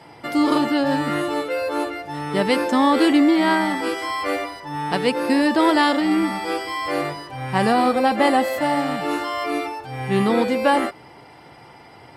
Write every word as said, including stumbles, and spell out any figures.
Autour d'eux, il y avait tant de lumière, avec eux dans la rue. Alors la belle affaire, le nom du bal